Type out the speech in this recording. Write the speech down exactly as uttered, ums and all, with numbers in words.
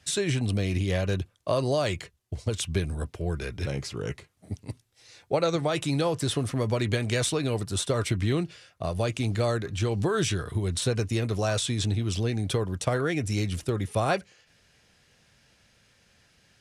Decisions made, he added, unlike what's been reported. Thanks, Rick. One other Viking note, this one from my buddy Ben Gessling over at the Star Tribune. Uh, Viking guard Joe Berger, who had said at the end of last season he was leaning toward retiring at the age of thirty-five.